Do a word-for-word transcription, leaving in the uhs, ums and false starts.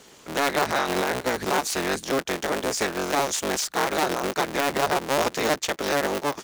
लड़का के खिलाफ सीरीज जो टी ट्वेंटी सीरीज है उसमें स्कॉट का नाम कर दिया गया है। बहुत ही अच्छे प्लेयर उनको